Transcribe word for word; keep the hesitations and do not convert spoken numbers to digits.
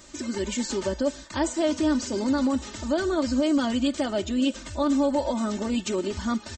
گزارش صحبت‌ها از حیات همسالانمان و موضوعهای مورد توجه آنها و آهنگ‌های جالب هم